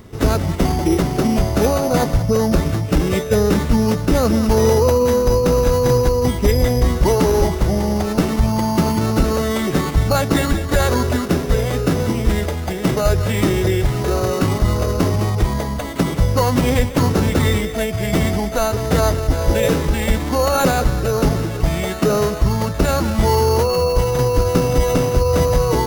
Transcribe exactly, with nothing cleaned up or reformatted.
Hati corazón kita escuchando que voy vai ter o espero que o tempo vai direção somente o briguei tem que juntar nesse coração que tanto te amou.